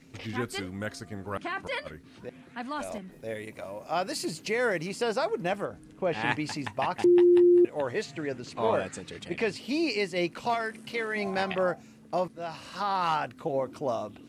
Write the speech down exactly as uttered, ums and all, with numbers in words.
Jiu-jitsu, Mexican ground. Captain? Karate. I've lost oh, him. There you go. Uh, this is Jared. He says, I would never question B C's boxing or history of the sport. Oh, that's entertaining. Because he is a card-carrying member of the Hardcore Club.